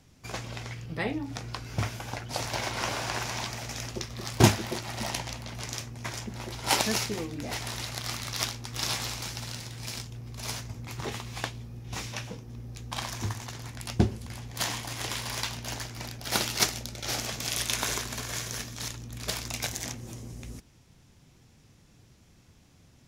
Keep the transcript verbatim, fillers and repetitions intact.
باينه. هاتي وياه.